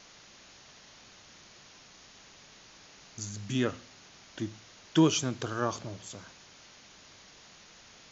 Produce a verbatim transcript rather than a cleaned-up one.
сбер ты точно трахнулся